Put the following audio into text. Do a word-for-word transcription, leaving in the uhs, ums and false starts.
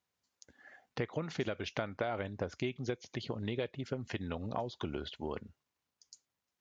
Der Grundfehler bestand darin, dass gegensätzliche und negative Empfindungen ausgelöst wurden.